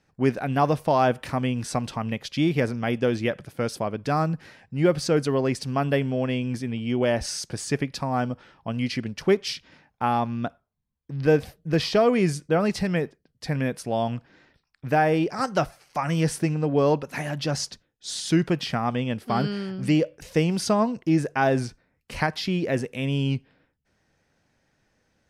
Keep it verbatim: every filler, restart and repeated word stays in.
with another five coming sometime next year. He hasn't made those yet, but the first five are done. New episodes are released Monday mornings in the U S Pacific time on YouTube and Twitch. Um, the the show is, they're only ten, minute, ten minutes long. They aren't the funniest thing in the world, but they are just super charming and fun. Mm. The theme song is as catchy as any